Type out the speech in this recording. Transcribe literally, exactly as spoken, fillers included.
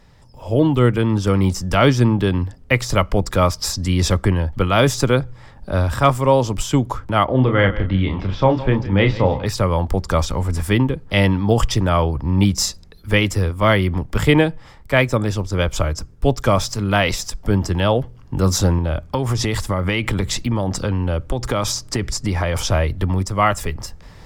honderden, zo niet duizenden extra podcasts die je zou kunnen beluisteren. Uh, ga vooral eens op zoek naar onderwerpen die je interessant vindt. Meestal is daar wel een podcast over te vinden. En mocht je nou niet weten waar je moet beginnen, kijk dan eens op de website podcastlijst punt n l. Dat is een uh, overzicht waar wekelijks iemand een uh, podcast tipt die hij of zij de moeite waard vindt.